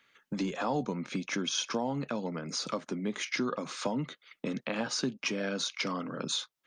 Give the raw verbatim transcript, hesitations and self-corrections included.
The album features strong elements of the mixture of funk and acid jazz genres.